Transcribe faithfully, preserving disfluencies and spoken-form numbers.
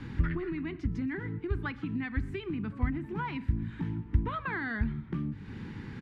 When we went to dinner, it was like he'd never seen me before in his life. Bummer!